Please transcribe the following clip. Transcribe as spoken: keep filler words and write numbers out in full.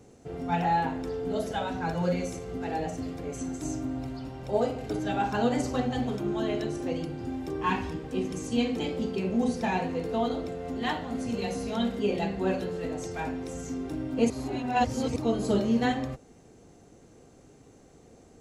para los trabajadores y para las empresas. Hoy los trabajadores cuentan con un modelo expedito, ágil, eficiente y que busca ante todo la conciliación y el acuerdo entre las partes. Estos pasos consolidan